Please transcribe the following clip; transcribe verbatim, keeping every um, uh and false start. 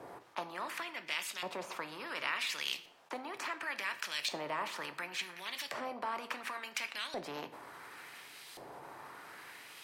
And you'll find the best mattress for you at Ashley. The new Tempur-Adapt collection at Ashley brings you one-of-a-kind body-conforming technology